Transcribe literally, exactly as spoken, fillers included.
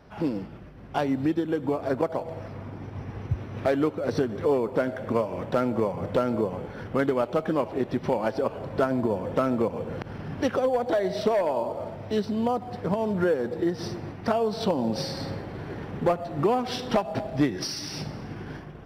Hmm. I immediately go, I got up. I looked, I said, oh, thank God, thank God, thank God. When they were talking of eighty-four, I said, oh, thank God, thank God. Because what I saw is not hundred, it's thousands. But God stopped this.